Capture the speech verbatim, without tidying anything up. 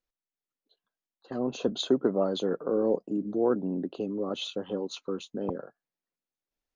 Township Supervisor Earl E. Borden became Rochester Hills' first mayor.